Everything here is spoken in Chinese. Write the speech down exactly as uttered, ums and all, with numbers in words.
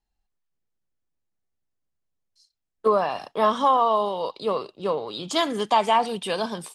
对，然后有有一阵子大家就觉得很